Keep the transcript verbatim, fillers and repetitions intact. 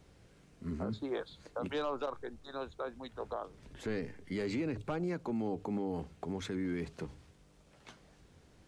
Uh-huh. Así es. También y... los argentinos están muy tocados. Sí. ¿Y allí en España cómo, cómo, cómo se vive esto?